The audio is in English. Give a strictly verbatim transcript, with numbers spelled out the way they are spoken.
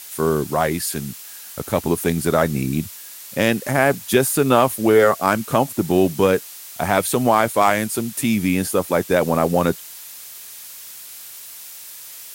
for rice and a couple of things that I need, and have just enough where I'm comfortable, but I have some Wi-Fi and some T V and stuff like that when I want to